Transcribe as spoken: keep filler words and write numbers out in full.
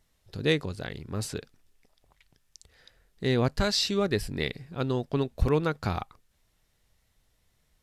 ことでございます。えー、私はですね、あのこのコロナ禍